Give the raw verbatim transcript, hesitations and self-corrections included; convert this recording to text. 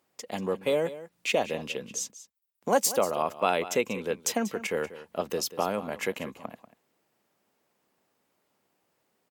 and repair jet engines. Let's start off by taking the temperature of this biometric implant.